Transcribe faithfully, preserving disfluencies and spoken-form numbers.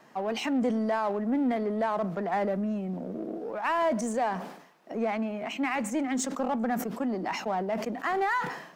والحمد لله والمنة لله رب العالمين. وعاجزة، يعني احنا عاجزين عن شكر ربنا في كل الأحوال، لكن أنا